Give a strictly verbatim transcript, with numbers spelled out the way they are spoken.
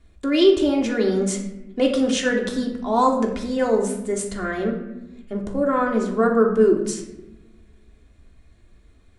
Three tangerines, making sure to keep all the peels this time, and put on his rubber boots.